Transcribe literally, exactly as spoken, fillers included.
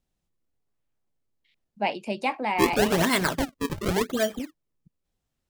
Vậy thì chắc là Đi em ở Hà Nội mình đi chơi chứ.